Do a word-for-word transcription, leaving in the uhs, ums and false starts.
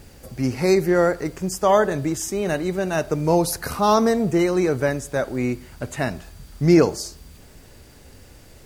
behavior. It can start and be seen at even at the most common daily events that we attend. Meals.